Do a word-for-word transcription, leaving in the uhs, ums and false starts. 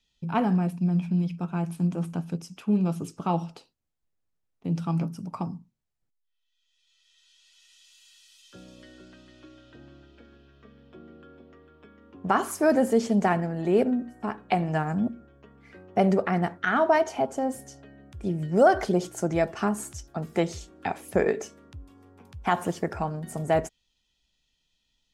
die allermeisten Menschen nicht bereit sind, das dafür zu tun, was es braucht, den Traumjob zu bekommen. Was würde sich in deinem Leben verändern, wenn du eine Arbeit hättest, die wirklich zu dir passt und dich erfüllt? Herzlich willkommen zum Selbst